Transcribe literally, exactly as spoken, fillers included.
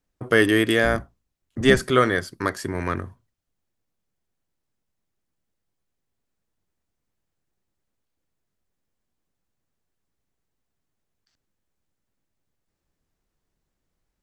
Pues yo diría diez clones máximo, mano.